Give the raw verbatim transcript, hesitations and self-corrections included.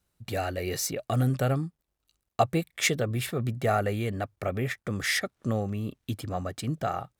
विद्यालयस्य अनन्तरम् अपेक्षितविश्वविद्यालये न प्रवेष्टुं शक्नोमि इति मम चिन्ता।